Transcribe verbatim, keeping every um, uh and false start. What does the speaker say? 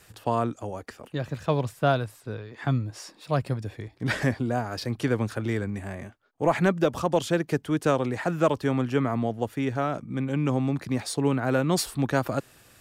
أطفال أو أكثر. يا أخي الخبر الثالث يحمس، إيش رأيك أبدأ فيه؟ لا عشان كذا بنخليه للنهاية. وراح نبدأ بخبر شركة تويتر اللي حذرت يوم الجمعة موظفيها من أنهم ممكن يحصلون على نصف مكافأة